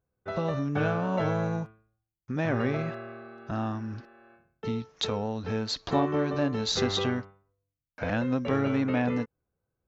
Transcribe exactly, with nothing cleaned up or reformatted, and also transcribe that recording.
People who know Mary, um, he told his plumber, then his sister, and the burly man that